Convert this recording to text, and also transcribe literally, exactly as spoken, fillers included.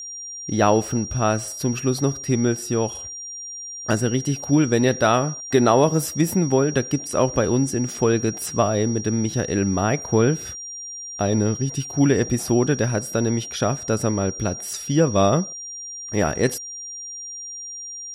Jaufenpass, zum Schluss noch Timmelsjoch. Also richtig cool, wenn ihr da genaueres wissen wollt, da gibt's auch bei uns in Folge zwei mit dem Michael Maikholf eine richtig coole Episode, der hat's dann nämlich geschafft, dass er mal Platz vier war. Ja, jetzt